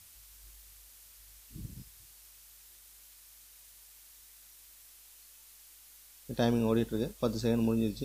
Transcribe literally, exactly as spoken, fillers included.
Timing ஓடிட்டு இருக்கு. பத்து செகண்ட் முடிஞ்சிருச்சு.